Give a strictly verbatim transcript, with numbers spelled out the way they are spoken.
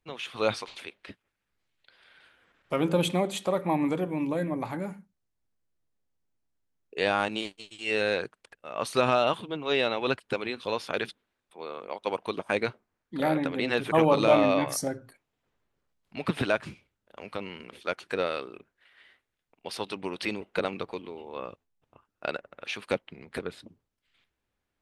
وشوف اللي هيحصل فيك. طب انت مش ناوي تشترك مع مدرب اونلاين ولا حاجة؟ يعني آه، اصل هاخد منه ايه؟ انا بقول لك التمرين خلاص عرفت، يعتبر كل حاجه. يعني التمرين هي الفكره تطور بقى من كلها. نفسك. ممكن في الاكل، ممكن في الاكل كده، مصادر البروتين والكلام ده كله. آه، انا اشوف كابتن كبس.